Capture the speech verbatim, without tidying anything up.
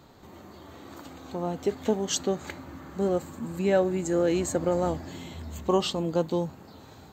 Хватит того, что было, я увидела и собрала в прошлом году